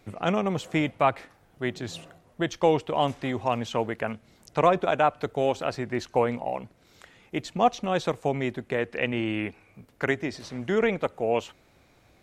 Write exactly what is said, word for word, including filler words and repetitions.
Anonymous feedback, which is which goes to Antti Juhani, so we can try to adapt the course as it is going on. It's much nicer for me to get any criticism during the course